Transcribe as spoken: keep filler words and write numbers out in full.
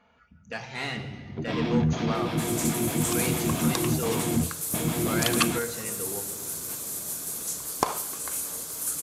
The hand that evokes love creates a twin soul for every person in the world.